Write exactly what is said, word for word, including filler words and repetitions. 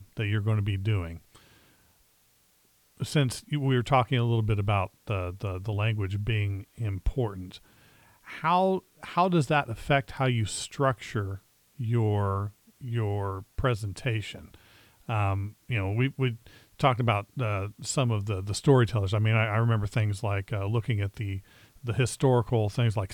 that you're going to be doing. Since we were talking a little bit about the, the, the language being important, how how does that affect how you structure your your presentation? Um, you know, we we talked about uh, some of the, the storytellers. I mean, I, I remember things like uh, looking at the the historical things like